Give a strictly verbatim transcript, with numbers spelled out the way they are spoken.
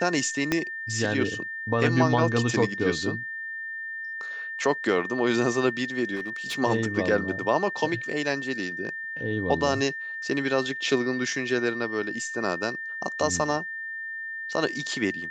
tane isteğini Yani siliyorsun. bana Hem bir mangal mangalı kitine çok gidiyorsun. gördün. Çok gördüm. O yüzden sana bir veriyorum. Hiç mantıklı gelmedi Eyvallah. bana ama komik ve eğlenceliydi. O da Eyvallah. hani seni birazcık çılgın düşüncelerine böyle istinaden. Hatta Hmm. sana sana iki vereyim.